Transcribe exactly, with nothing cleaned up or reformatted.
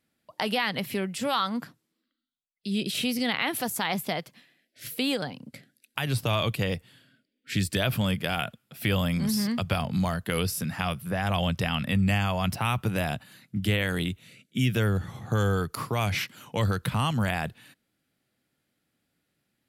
again, if you're drunk, you, she's going to emphasize that feeling. I just thought, okay, she's definitely got feelings mm-hmm. about Marcos and how that all went down. And now on top of that, Gary, either her crush or her comrade